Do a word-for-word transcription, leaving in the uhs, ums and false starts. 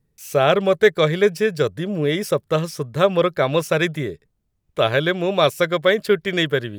Sir ମତେ କହିଲେ ଯେ ଯଦି ମୁଁ ଏଇ ସପ୍ତାହ ସୁଦ୍ଧା ମୋର କାମ ସାରିଦିଏ, ତା'ହେଲେ ମୁଁ ମାସକ ପାଇଁ ଛୁଟି ନେଇପାରିବି!